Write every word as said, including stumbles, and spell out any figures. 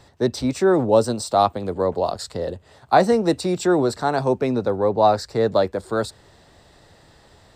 the teacher wasn't stopping the Roblox kid. I think the teacher was kind of hoping that the Roblox kid, like the first